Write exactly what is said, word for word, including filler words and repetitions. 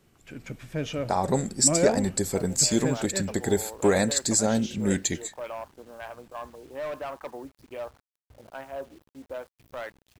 Darum ist hier eine Differenzierung durch den Begriff Brand Design nötig.